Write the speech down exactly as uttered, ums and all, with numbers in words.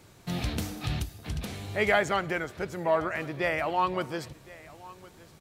Hey guys, I'm Dennis Pitzenbarger, and today, along with this